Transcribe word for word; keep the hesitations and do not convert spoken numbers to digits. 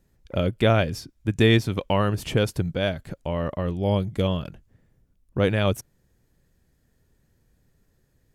Uh, guys, the days of arms, chest, and back are, are long gone. Right now it's